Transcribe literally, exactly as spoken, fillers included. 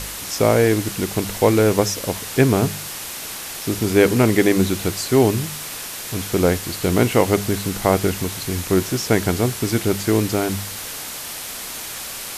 Polizei, gibt eine Kontrolle, was auch immer. Das ist eine sehr unangenehme Situation. Und vielleicht ist der Mensch auch jetzt nicht sympathisch, muss es nicht ein Polizist sein, kann sonst eine Situation sein.